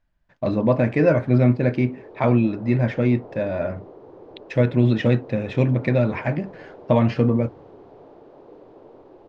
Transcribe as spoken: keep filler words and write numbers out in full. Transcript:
اظبطها كده. بعد كده زي ما قلت لك ايه، حاول اديلها شويه آه، شويه رز، شويه آه، شوربه كده ولا حاجه. طبعا الشوربه بقى